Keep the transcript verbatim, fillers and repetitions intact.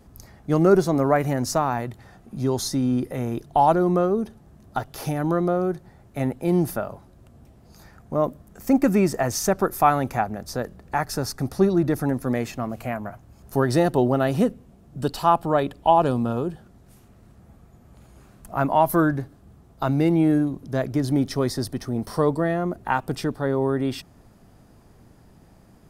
You'll notice on the right-hand side, you'll see a auto mode, a camera mode, and info. Well, think of these as separate filing cabinets that access completely different information on the camera. For example, when I hit the top right auto mode, I'm offered a menu that gives me choices between program, aperture priority,